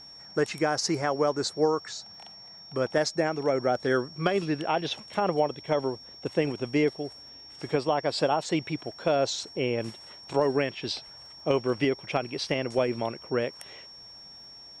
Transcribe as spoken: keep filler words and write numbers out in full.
let you guys see how well this works. But that's down the road right there. Mainly, I just kind of wanted to cover the thing with the vehicle because, like I said, I see people cuss and throw wrenches over a vehicle trying to get standard wave on it correct.